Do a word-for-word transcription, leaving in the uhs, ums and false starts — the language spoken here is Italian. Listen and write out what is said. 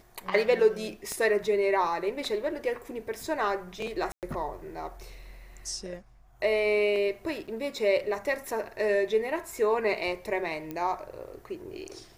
a livello di storia generale, invece a livello di alcuni personaggi la seconda. Sì. E poi invece la terza eh, generazione è tremenda, eh, quindi